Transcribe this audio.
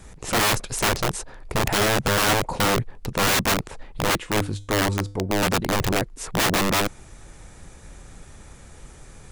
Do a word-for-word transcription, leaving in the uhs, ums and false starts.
This last sentence compared the long clue to the labyrinth in which Rufus Dawes's bewildered intellects were wandering.